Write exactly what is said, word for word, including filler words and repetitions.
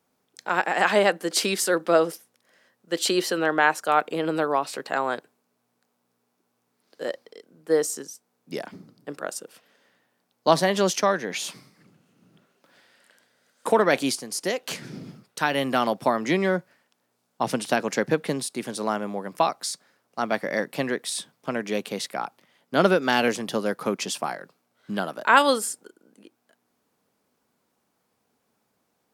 I, I had the Chiefs are both the Chiefs and their mascot and in their roster talent. Uh, this is yeah impressive. Los Angeles Chargers. Quarterback Easton Stick. Tight end Donald Parham Junior Offensive tackle Trey Pipkins. Defensive lineman Morgan Fox. Linebacker Eric Kendricks. Punter J K Scott. None of it matters until their coach is fired. None of it. I was...